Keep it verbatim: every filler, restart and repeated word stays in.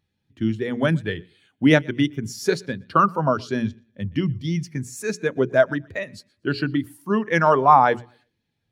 Tuesday and Wednesday. We have to be consistent, turn from our sins, and do deeds consistent with that repentance. There should be fruit in our lives